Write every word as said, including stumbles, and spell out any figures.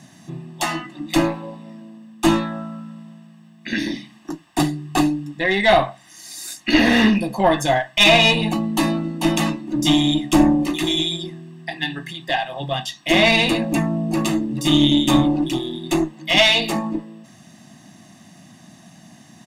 There you go. The chords are A, D, E, and then repeat that a whole bunch. A, D, E, A.